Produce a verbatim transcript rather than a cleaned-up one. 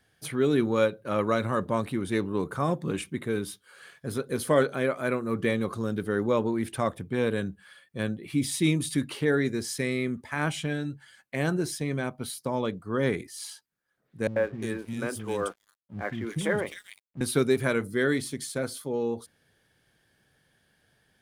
It's really what, uh, Reinhard Bonnke was able to accomplish because as as far I I don't know Daniel Kolenda very well, but we've talked a bit, and and he seems to carry the same passion and the same apostolic grace that his mentor actually was carrying. And so they've had a very successful